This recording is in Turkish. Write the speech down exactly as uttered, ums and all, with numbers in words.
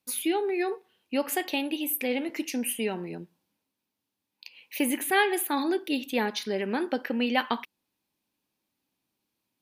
önemsiyor muyum yoksa kendi hislerimi küçümsüyor muyum? Fiziksel ve sağlık ihtiyaçlarımın bakımıyla aktif